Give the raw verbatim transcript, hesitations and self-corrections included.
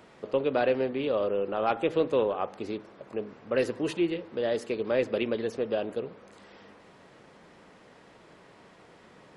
के बारे में भी और नावाकिफ हूं तो आप किसी अपने बड़े से पूछ लीजिए, बजाय इसके कि मैं इस बड़ी मजलिस में बयान करूं।